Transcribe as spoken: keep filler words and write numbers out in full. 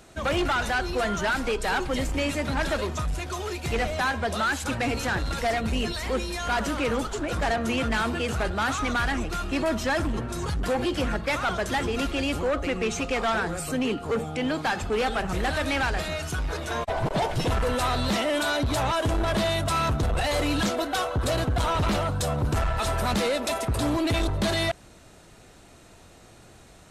बड़ी वारदात को अंजाम देता पुलिस ने इसे धर दबोचा। गिरफ्तार बदमाश की पहचान करमवीर उर्फ काजू के रूप में करमवीर नाम के इस बदमाश ने माना है कि वो जल्द ही गोगी की हत्या का बदला लेने के लिए कोर्ट में पेशी के दौरान सुनील उर्फ टिल्लू ताजपुरिया पर हमला करने वाला था। बदला लेना यार मरेगा, वैरी लबदा फिरदा, अखां दे विच खून उतरे